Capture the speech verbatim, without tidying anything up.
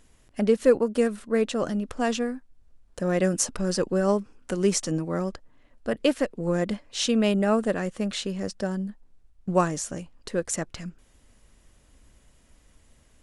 And if it will give Rachel any pleasure, though I don't suppose it will, the least in the world, but if it would, she may know that I think she has done wisely to accept him.